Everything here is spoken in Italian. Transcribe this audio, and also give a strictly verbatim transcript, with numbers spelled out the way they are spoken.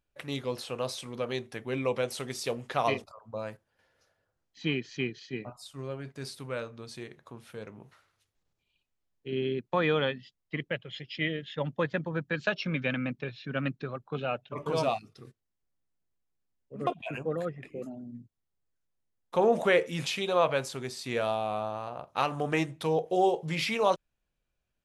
Nicholson, assolutamente. Quello penso che sia un Sì, cult ormai. sì, sì, sì. Assolutamente stupendo, sì, confermo. E poi ora, ti ripeto, se, ci- se ho un po' di tempo per pensarci, mi viene in mente sicuramente qualcos'altro, però Qualcos'altro. quello Va bene, psicologico ok. non... Comunque il cinema penso che sia al momento o vicino al